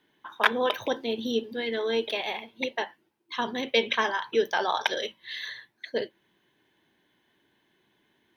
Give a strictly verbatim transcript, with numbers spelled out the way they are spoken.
ขอโทษคนในทีมด้วยนะเว้ยแก ที่แบบทำให้เป็นภาระอยู่ตลอดเลย คือ